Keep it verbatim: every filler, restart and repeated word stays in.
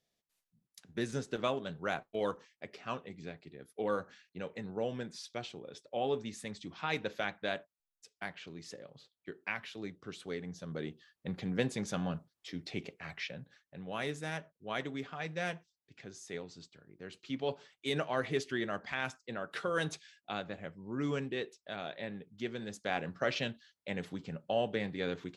business development rep or account executive or, you know, enrollment specialist, all of these things to hide the fact that it's actually sales. You're actually persuading somebody and convincing someone to take action. And why is that? Why do we hide that? Because sales is dirty. There's people in our history, in our past, in our current, uh, that have ruined it uh, and given this bad impression. And if we can all band together, if we